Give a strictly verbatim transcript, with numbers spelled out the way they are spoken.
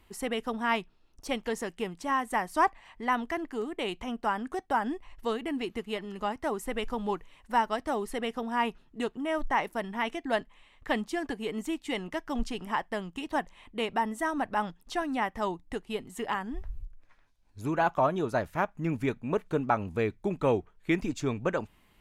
C B không hai. Trên cơ sở kiểm tra, rà soát, làm căn cứ để thanh toán quyết toán với đơn vị thực hiện gói thầu C B không một và gói thầu C B không hai được nêu tại phần hai kết luận, khẩn trương thực hiện di chuyển các công trình hạ tầng kỹ thuật để bàn giao mặt bằng cho nhà thầu thực hiện dự án. Dù đã có nhiều giải pháp nhưng việc mất cân bằng về cung cầu khiến thị trường bất động